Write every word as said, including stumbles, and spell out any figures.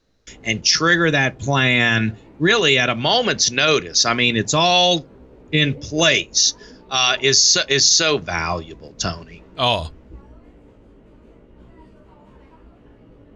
and trigger that plan really at a moment's notice. I mean, it's all in place, uh, is so, is so valuable, Tony. Oh,